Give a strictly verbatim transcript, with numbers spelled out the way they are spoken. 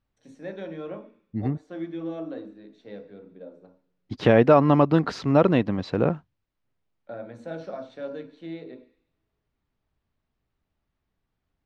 Eskisine dönüyorum. Hı O hı. kısa videolarla izle şey yapıyorum biraz da. Hikayede anlamadığın kısımlar neydi mesela? Ee, mesela şu aşağıdaki